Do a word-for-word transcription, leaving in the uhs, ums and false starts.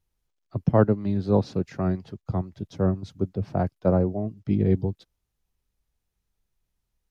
a part of me is also trying to come to terms with the fact that I won't be able to